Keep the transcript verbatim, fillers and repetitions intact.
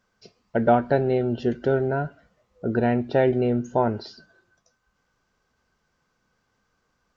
A daughter named Juturna, a grandchild named Fons.